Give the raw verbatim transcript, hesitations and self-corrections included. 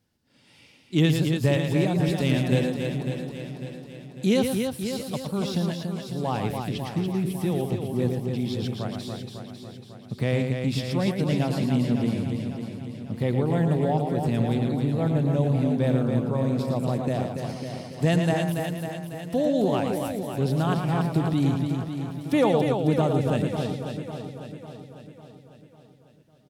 is, is that we understand that if, if a person's life is truly filled with Jesus Christ, okay, He's strengthening us in the inner being. Okay, we're learning to walk with Him. We, we learn to know Him better and growing and stuff like that. Then that, that, that full life does not have to be filled with other things.